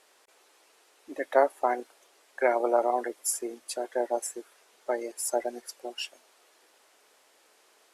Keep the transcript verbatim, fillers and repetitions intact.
The turf and gravel around it seemed shattered as if by a sudden explosion.